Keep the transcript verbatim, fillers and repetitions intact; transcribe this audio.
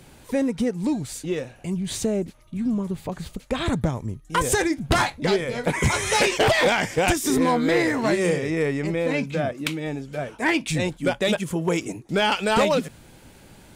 finna get loose. Yeah. And you said, you motherfuckers forgot about me. Yeah. I said he's back. Yeah. I said he's back. This is yeah, my man, man right here. Yeah, yeah, your and man is you. back. Your man is back. Thank you. Thank you. Now, thank now, you for waiting. Now, now thank I want